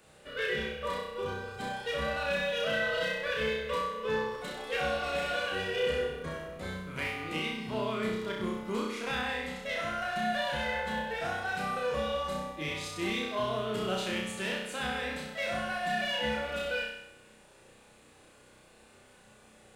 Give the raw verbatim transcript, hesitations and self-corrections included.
Die allerschönste Zeit.